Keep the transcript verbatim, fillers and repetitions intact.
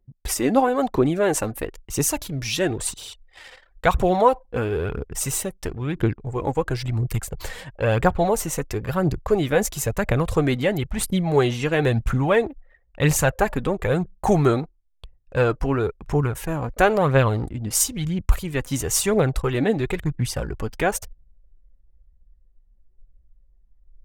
c'est énormément de connivence en fait. Et c'est ça qui me gêne aussi. Car pour moi, euh, c'est cette... Vous voyez que, on, voit, on voit que je lis mon texte. Euh, car pour moi, c'est cette grande connivence qui s'attaque à notre média, ni plus ni moins. J'irais même plus loin. Elle s'attaque donc à un commun euh, pour, le, pour le faire tendre vers une, une simili-privatisation entre les mains de quelques puissants. Le podcast